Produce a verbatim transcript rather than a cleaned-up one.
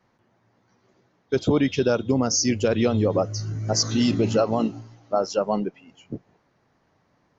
به طوری که در دو مسیر جریان یابد، از پیر به جوان و از جوان به پیر.